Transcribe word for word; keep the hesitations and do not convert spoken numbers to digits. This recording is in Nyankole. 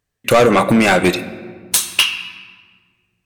emitwaro makumi abiri